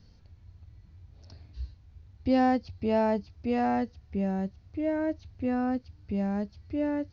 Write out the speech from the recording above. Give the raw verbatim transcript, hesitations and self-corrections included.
пять пять пять пять пять пять пять пять